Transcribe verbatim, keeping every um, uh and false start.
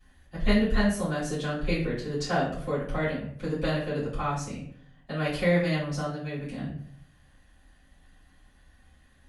I pinned a pencil message on paper to the tub before departing, for the benefit of the posse, and my caravan was on the move again.